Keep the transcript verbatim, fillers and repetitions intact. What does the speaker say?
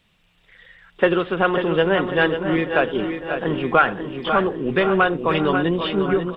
테드로스 사무총장은 지난 구일까지 한 주간 천오백만 건이 넘는 신규